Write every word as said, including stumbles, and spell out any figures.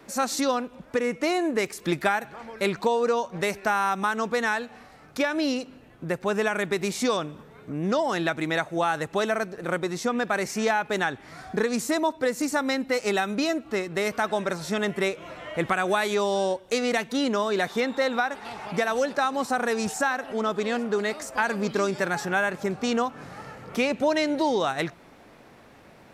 La acusación pretende explicar el cobro de esta mano penal que a mí, después de la repetición, no en la primera jugada, después de la re repetición me parecía penal. Revisemos precisamente el ambiente de esta conversación entre el paraguayo Ever Aquino y la gente del V A R, y a la vuelta vamos a revisar una opinión de un ex árbitro internacional argentino que pone en duda el